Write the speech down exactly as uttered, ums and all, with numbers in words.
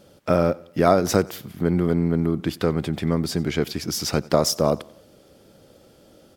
Äh, ja, ist halt, wenn du, wenn, wenn du dich da mit dem Thema ein bisschen beschäftigst, ist es halt das Datum,